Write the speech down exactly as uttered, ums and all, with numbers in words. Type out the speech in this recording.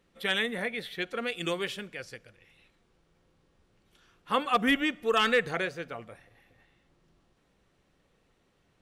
Challenge है कि इस क्षेत्र में इनोवेशन कैसे करें। हम अभी भी पुराने ढर्रे से चल रहे हैं।